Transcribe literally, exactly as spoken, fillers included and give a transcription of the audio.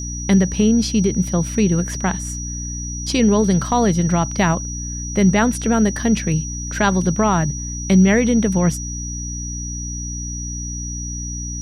and the pain she didn't feel free to express. She enrolled in college and dropped out, then bounced around the country, traveled abroad, and married and divorced